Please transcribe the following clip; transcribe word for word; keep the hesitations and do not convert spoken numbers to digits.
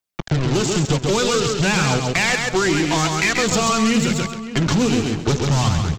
Listen to Oilers Now ad-free on Amazon Music, included with Prime.